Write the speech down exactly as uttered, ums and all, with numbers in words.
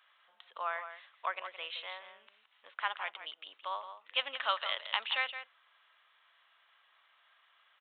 or organizations. It was kind of hard to meet people. Given COVID, I'm sure